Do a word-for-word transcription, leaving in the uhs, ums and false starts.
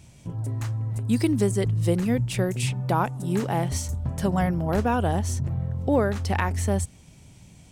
You can visit vineyard church dot U S to learn more about us or to access